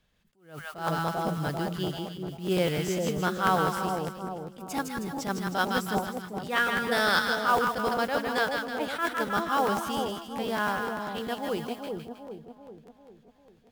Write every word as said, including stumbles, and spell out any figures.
ꯄꯨꯔꯛꯄ ꯃꯐꯝ ꯑꯗꯨꯒꯤ ꯕꯤꯌꯔ ꯑꯁꯤꯒꯤ ꯃꯍꯥꯎ ꯑꯁꯤ ꯏꯆꯝ ꯆꯝꯕ ꯑꯃꯁꯨꯡ ꯌꯥꯝꯅ ꯍꯥꯎꯇꯕ ꯃꯔꯝꯅ ꯑꯩꯍꯥꯛꯅ ꯃꯍꯥꯎ ꯑꯁꯤ ꯀꯌꯥ ꯍꯩꯅꯕ ꯑꯣꯏꯗꯦ꯫